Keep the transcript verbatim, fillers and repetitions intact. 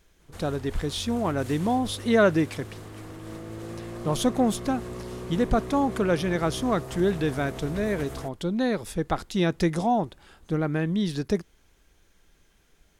à la dépression, à la démence et à la décrépitude. Dans ce constat, il est patent que la génération actuelle des vingtenaires et trentenaires fait partie intégrante de la mainmise des technologies.